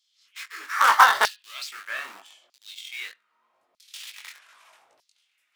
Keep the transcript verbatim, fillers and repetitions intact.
Rust revenge. Holy shit.